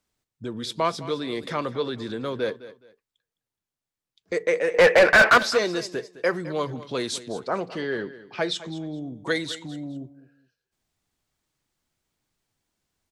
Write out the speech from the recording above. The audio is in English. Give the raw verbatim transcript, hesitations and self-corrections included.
the responsibility and accountability to know that. And, and, and I'm saying this to everyone who plays sports. I don't care, high school, grade school.